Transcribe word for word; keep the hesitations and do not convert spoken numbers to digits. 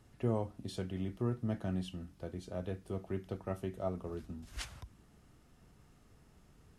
D A W is a deliberate mechanism that is added to a cryptographic algorithm.